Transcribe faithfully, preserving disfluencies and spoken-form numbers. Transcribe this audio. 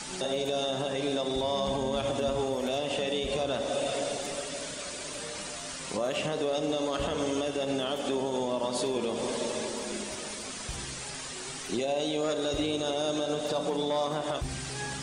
لا إله إلا الله وحده لا شريك له وأشهد أن محمدًا عبده ورسوله يا أيها الذين آمنوا اتقوا الله حق